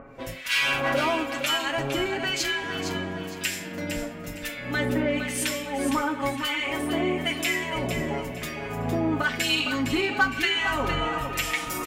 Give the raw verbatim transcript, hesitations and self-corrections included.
Pronto para te beijar, mas sei que sou uma colmeia sem terreno, um barquinho de papel.